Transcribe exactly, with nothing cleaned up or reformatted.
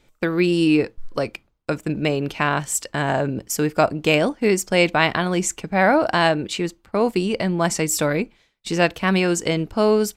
three like of the main cast. Um, so we've got Gail, who's played by Annalise Capero. Um, she was Pro V in West Side Story. She's had cameos in Pose,